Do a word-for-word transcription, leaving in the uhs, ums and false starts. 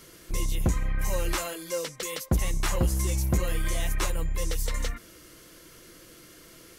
Midget, pull up, little bitch, ten toes, six foot, yeah, stand on business.